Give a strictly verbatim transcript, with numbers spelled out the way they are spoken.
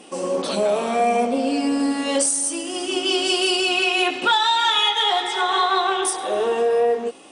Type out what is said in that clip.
Can you see by the dawn's early